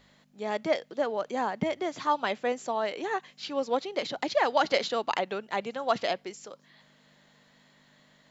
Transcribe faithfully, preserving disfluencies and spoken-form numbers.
ya that that was ya that that's how my friend saw it. Ya, she was watching that show. Actually, I watched that show, but I don't I didn't watch the episode.